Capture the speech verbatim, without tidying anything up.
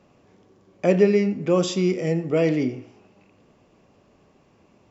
Adeline Dorsey and Brylee